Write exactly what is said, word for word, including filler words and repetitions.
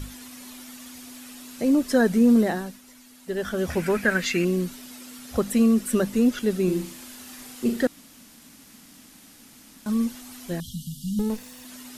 היינו צועדים לאט דרך הרחובות הראשיים, חוצים צמתים שלווים, מתקרבים והחברים